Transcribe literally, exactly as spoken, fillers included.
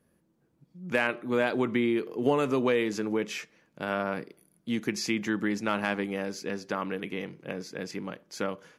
that that would be one of the ways in which uh, you could see Drew Brees not having as as dominant a game as as he might. So